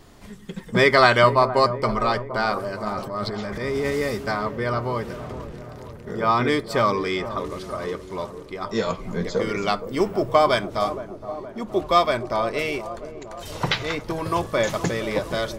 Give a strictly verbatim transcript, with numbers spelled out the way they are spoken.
Meikäläinen on vaan bottom right täällä ja taas vaan silleen, että ei ei ei, tää on vielä voitettu. Ja nyt se on lethal, koska ei oo blokkia. Joo, nyt ja se kyllä, on. Jupu kaventaa. Jupu kaventaa, ei, ei tuu nopeeta peliä tästä.